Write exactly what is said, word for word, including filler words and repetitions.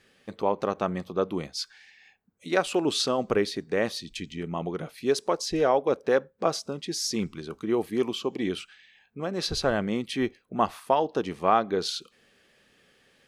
eventual tratamento da doença. E a solução para esse déficit de mamografias pode ser algo até bastante simples. Eu queria ouvi-lo sobre isso. Não é necessariamente uma falta de vagas